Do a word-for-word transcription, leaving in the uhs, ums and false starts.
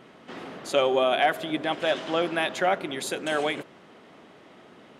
So uh, after you dump that load in that truck and you're sitting there waiting